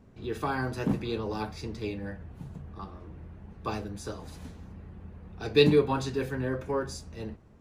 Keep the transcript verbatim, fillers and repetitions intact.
Your firearms have to be in a locked container um, by themselves. I've been to a bunch of different airports, and